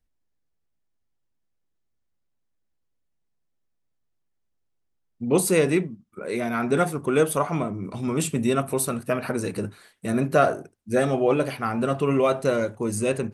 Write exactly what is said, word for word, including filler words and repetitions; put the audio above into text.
بص، هي دي ب- يعني عندنا في الكليه بصراحه ما- هم مش مدينك فرصه انك تعمل حاجه زي كده. يعني انت زي ما بقول لك، احنا عندنا طول الوقت كويزات،